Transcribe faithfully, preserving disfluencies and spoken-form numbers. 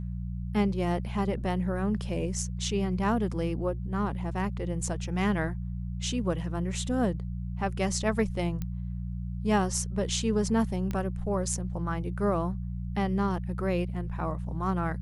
And yet, had it been her own case, she undoubtedly would not have acted in such a manner. She would have understood, have guessed everything. Yes, but she was nothing but a poor simple-minded girl, and not a great and powerful monarch.